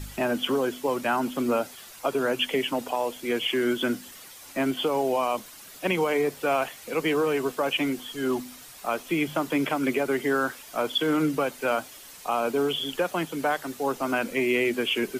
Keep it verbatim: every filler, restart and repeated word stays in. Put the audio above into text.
and it's really slowed down some of the other educational policy issues. And and so uh, anyway, it, uh, it'll be really refreshing to uh, see something come together here uh, soon. But uh, uh, there was definitely some back and forth on that A A this,